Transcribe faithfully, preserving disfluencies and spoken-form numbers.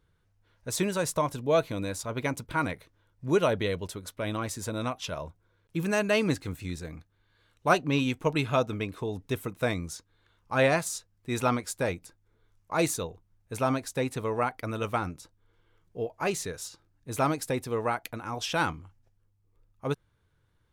As soon as I started working on this, I began to panic. Would I be able to explain ISIS in a nutshell? Even their name is confusing. Like me, you've probably heard them being called different things. I S, the Islamic State. ISIL, Islamic State of Iraq and the Levant. Or ISIS, Islamic State of Iraq and Al-Sham. I was